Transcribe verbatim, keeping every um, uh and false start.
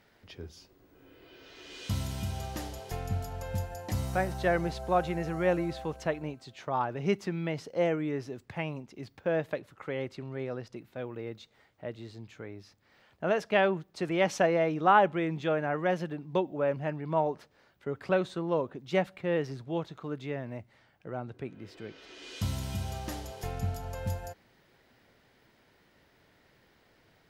Cheers. Thanks, Jeremy. Splodging is a really useful technique to try. The hit and miss areas of paint is perfect for creating realistic foliage, hedges and trees. Now let's go to the S A A library and join our resident bookworm, Henry Malt, for a closer look at Jeff Kers's watercolour journey around the Peak District.